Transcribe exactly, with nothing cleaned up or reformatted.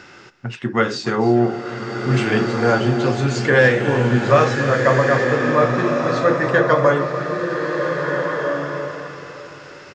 Acho que vai ser o, o jeito, né? A gente às vezes quer economizar, você acaba gastando mais, porque depois você vai ter que acabar